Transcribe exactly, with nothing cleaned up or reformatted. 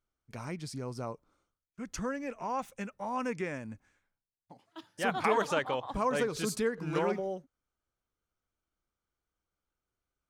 Guy just yells out, "You're turning it off and on again." Oh. Yeah, so power Derek, cycle. Power like cycle. So Derek literally, normal.